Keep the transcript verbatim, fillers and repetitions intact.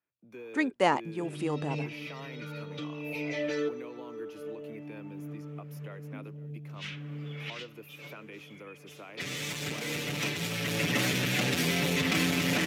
The Drink that and you'll the feel the better. shine is coming off. We're no longer just looking at them as these upstarts. Now they've become part of the foundations of our society.